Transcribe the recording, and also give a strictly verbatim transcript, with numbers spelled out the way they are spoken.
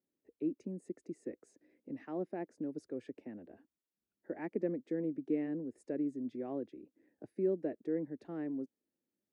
to eighteen sixty-six in Halifax, Nova Scotia, Canada. Her academic journey began with studies in geology, a field that during her time was